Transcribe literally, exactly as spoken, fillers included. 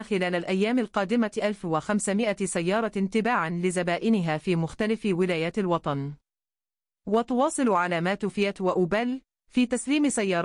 خلال الأيام القادمة ألف وخمسمائة سيارة تباعا لزبائنها في مختلف ولايات الوطن. وتواصل علامات فيات وأوبل في تسليم سيارات